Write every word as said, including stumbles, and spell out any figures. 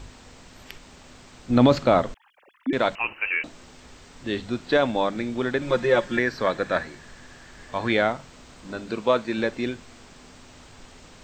नमस्कार, मी राकेश. देशदूतच्या मॉर्निंग बुलेटिनमध्ये आपले स्वागत आहे. पाहूया नंदुरबार जिल्ह्यातील